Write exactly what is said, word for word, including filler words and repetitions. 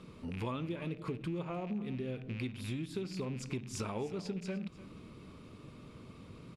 Wollen wir eine Kultur haben, in der gibt Süßes, sonst gibt Saures im Zentrum?